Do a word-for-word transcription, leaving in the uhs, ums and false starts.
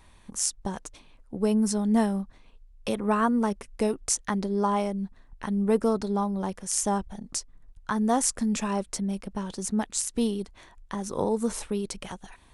But, wings or no, it ran like a goat and a lion, and wriggled along like a serpent, and thus contrived to make about as much speed as all the three together.